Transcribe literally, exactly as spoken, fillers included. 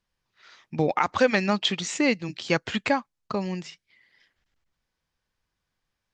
Bon, après, maintenant, tu le sais, donc il n'y a plus qu'à, comme on dit.